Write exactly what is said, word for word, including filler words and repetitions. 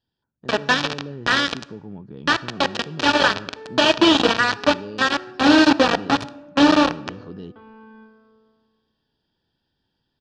Entonces él les decía tipo como que en ese momento me estaba de, de, de, de